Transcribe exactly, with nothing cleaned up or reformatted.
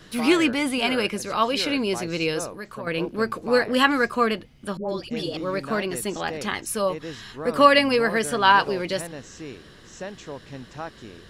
It's really busy anyway because we're always shooting music videos, recording. We're, we're, we haven't recorded the whole E P. We're recording a single at a time. So recording, we rehearse a lot. We were just... Central Kentucky.